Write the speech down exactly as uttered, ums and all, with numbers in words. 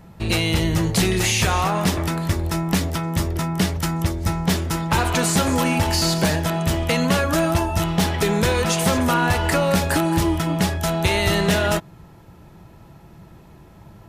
Into shock after some weeks spent in my room, emerged from my cocoon in a